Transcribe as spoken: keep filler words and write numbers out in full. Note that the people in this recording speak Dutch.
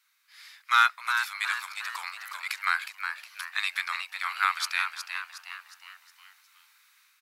Maar omdat hij vanmiddag nog niet kon, doe ik het maar. En ik ben dan Jan Ramestein.